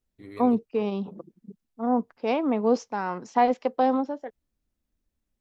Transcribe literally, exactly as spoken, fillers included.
viviendo. Ok, ok, me gusta. ¿Sabes qué podemos hacer?